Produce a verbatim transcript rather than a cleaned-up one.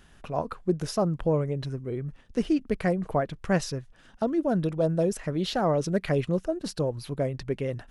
Clock, with the sun pouring into the room, the heat became quite oppressive, and we wondered when those heavy showers and occasional thunderstorms were going to begin.